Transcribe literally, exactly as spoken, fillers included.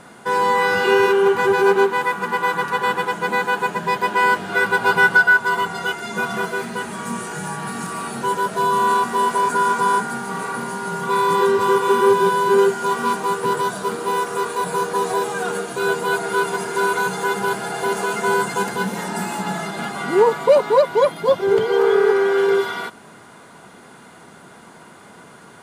Woo-hoo-hoo-hoo-hoo-hoo!